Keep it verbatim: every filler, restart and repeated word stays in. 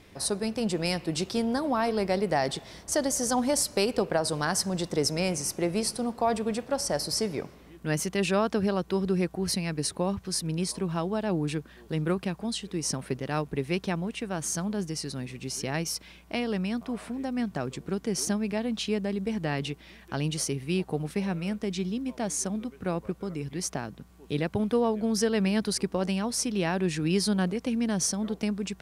Sob o entendimento de que não há ilegalidade, se a decisão respeita o prazo máximo de três meses previsto no Código de Processo Civil. No S T J, o relator do recurso em habeas corpus, ministro Raul Araújo, lembrou que a Constituição Federal prevê que a motivação das decisões judiciais é elemento fundamental de proteção e garantia da liberdade, além de servir como ferramenta de limitação do próprio poder do Estado. Ele apontou alguns elementos que podem auxiliar o juízo na determinação do tempo de